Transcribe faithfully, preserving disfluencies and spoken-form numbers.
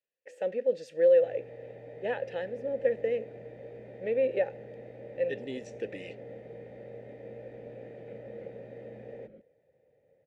Some people just really like, yeah, time is not their thing. Maybe, yeah. And it needs to be.